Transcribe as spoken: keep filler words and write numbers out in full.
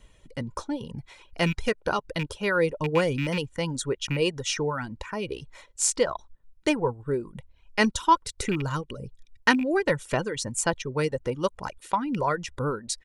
and clean, and picked up and carried away many things which made the shore untidy, still they were rude, and talked too loudly, and wore their feathers in such a way that they looked like fine large birds,